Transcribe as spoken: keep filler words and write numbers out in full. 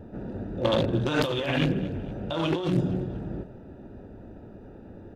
الذكر يعني أو الأنثى.